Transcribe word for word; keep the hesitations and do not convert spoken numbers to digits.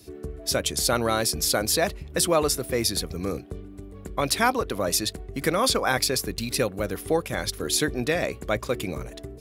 such as sunrise and sunset, as well as the phases of the moon. On tablet devices, you can also access the detailed weather forecast for a certain day by clicking on it.